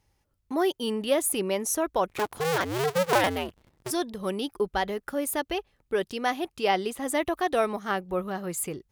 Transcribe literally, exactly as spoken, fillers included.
মই ইণ্ডিয়া চিমেণ্টছৰ পত্ৰখন মানি ল'ব পৰা নাই য'ত ধোনীক উপাধ্যক্ষ হিচাপে প্ৰতি মাহে তিয়াল্লিছ হাজাৰ টকা দৰমহা আগবঢ়োৱা হৈছিল।